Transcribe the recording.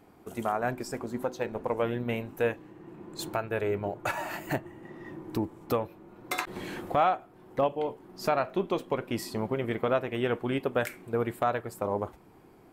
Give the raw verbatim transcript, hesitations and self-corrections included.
ottimale, anche se così facendo probabilmente spanderemo tutto. Qua dopo sarà tutto sporchissimo, quindi vi ricordate che ieri ho pulito? Beh, devo rifare questa roba.